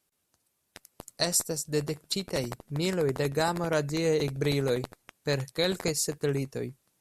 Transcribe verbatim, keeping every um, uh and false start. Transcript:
Estas detektitaj miloj da gama-radiaj ekbriloj per kelkaj satelitoj.